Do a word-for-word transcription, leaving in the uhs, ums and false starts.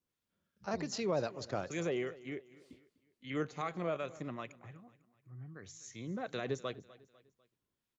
I could see why that was cut. I was gonna say, you, you, you were talking about that scene. I'm like, I don't remember seeing that. Did I just like